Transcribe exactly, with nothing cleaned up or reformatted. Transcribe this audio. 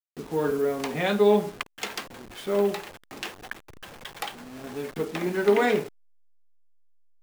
the cord around the handle, like so, and then put the unit away.